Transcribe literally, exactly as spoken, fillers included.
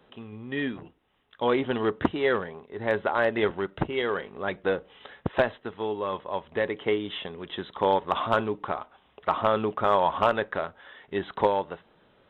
new or even repairing. It has the idea of repairing, like the festival of, of dedication, which is called the Hanukkah. The Hanukkah or Hanukkah is called the